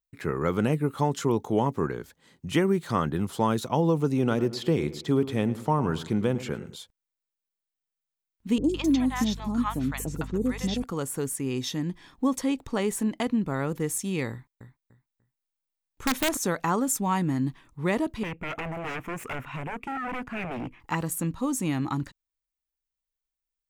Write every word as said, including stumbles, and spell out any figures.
Of an agricultural cooperative, Jerry Condon flies all over the United States to attend farmers' conventions. The International Conference of the British Medical Association will take place in Edinburgh this year. Professor Alice Wyman read a paper on the novels of Haruki Murakami at a symposium on